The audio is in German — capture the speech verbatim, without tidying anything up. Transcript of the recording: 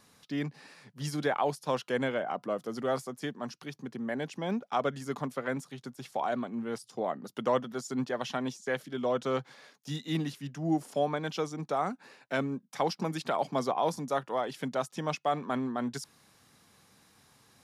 stehen, wie so der Austausch generell abläuft. Also du hast erzählt, man spricht mit dem Management, aber diese Konferenz richtet sich vor allem an Investoren. Das bedeutet, es sind ja wahrscheinlich sehr viele Leute, die ähnlich wie du Fondsmanager sind da. Ähm, tauscht man sich da auch mal so aus und sagt, oh, ich finde das Thema spannend, man, man diskutiert